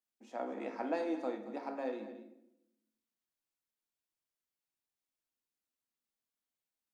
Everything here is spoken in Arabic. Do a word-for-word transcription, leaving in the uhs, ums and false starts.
مش عارف ايه حلها ايه، طيب دي حلها ايه؟